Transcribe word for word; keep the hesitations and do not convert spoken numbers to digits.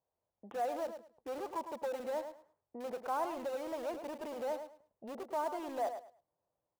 Driver, எங்க கூப்பிட்டு போறீங்க? நீங்க காரை இந்த வழியில ஏன் திருப்புறீங்க? இது பாதை இல்ல.